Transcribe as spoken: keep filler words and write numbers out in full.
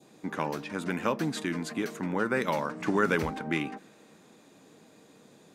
College has been helping students get from where they are to where they want to be.